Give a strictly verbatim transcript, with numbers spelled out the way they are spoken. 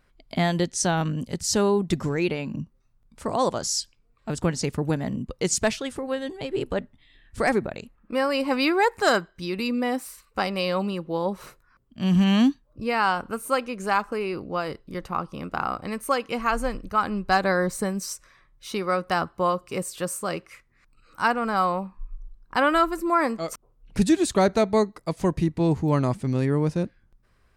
And it's um it's so degrading for all of us. I was going to say for women, especially for women maybe, but for everybody. Millie, have you read The Beauty Myth by Naomi Wolf? Mm-hmm. Yeah, that's like exactly what you're talking about. And it's like it hasn't gotten better since she wrote that book. It's just like, I don't know. I don't know if it's more... In- uh, could you describe that book for people who are not familiar with it?